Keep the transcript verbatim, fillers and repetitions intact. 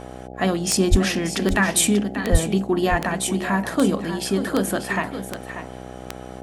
还有一些就是这个大区呃利古里亚大区它特有的一些特色菜。